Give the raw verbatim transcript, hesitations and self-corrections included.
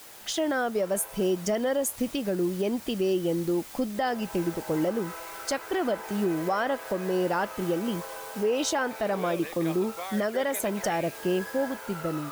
ರಕ್ಷಣಾ ವ್ಯವಸ್ಥೆ, ಜನರ ಸ್ಥಿತಿಗಳು ಎಂತಿವೆ ಎಂದು ಖುದ್ದಾಗಿ ತಿಳಿದುಕೊಳ್ಳಲು ಚಕ್ರವರ್ತಿಯು ವಾರಕ್ಕೊಮ್ಮೆ ರಾತ್ರಿಯಲ್ಲಿ ವೇಷಾಂತರ ಮಾಡಿಕೊಂಡು ನಗರ ಸಂಚಾರಕ್ಕೆ ಹೋಗುತ್ತಿದ್ದನು.